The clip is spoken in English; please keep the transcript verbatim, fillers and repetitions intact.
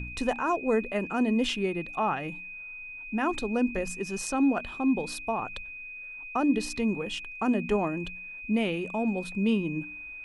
To the outward and uninitiated eye, Mount Olympus is a somewhat humble spot, undistinguished, unadorned, nay, almost mean.